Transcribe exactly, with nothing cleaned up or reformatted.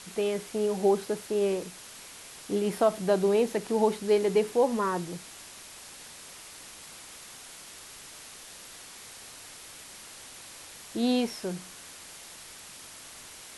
tem assim o rosto assim, ele sofre da doença que o rosto dele é deformado. Isso.